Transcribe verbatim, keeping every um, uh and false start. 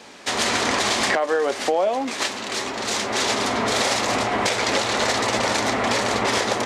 Cover it with foil.